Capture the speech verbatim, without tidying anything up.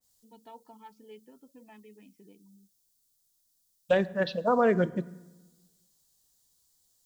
बताओ कहाँ से लेते हो तो फिर मैं भी वहीं से ले लूंगी। लाइव फ्लैश है ना हमारे घर के।